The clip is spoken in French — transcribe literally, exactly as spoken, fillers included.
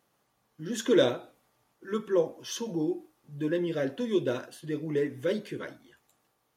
Jusque-là, le plan Chōgo de l'amiral Toyoda se déroulait vaille que vaille.